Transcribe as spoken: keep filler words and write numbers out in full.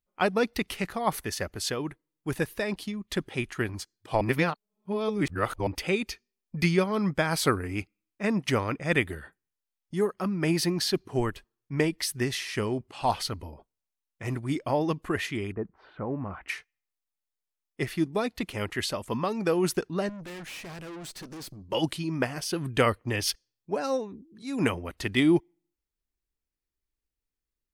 I'd like to kick off this episode with a thank you to patrons Paul Nivea, Tate, Dion Bassery, and John Ediger. Your amazing support makes this show possible, and we all appreciate it so much. If you'd like to count yourself among those that lend their shadows to this bulky mass of darkness, well, you know what to do.